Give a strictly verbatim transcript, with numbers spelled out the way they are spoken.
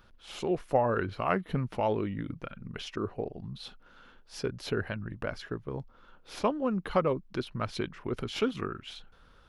"So far as I can follow you, then, Mister Holmes," said Sir Henry Baskerville, "someone cut out this message with a scissors."